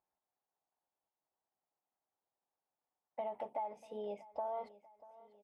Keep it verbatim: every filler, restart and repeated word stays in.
Pero ¿qué tal si es todo